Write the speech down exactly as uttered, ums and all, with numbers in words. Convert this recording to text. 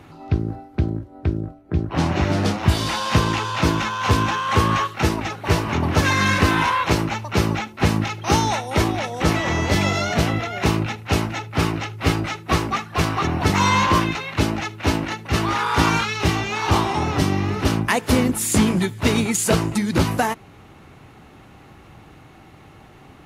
I can't seem to face up to the fact